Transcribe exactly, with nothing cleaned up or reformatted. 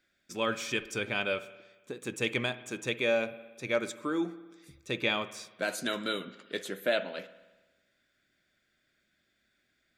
his large ship to kind of to, to take him at, to take a take out his crew, take out. That's no moon. It's your family.